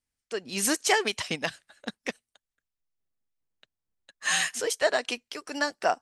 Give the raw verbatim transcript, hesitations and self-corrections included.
と譲っちゃうみたいな。そしたら結局なんか、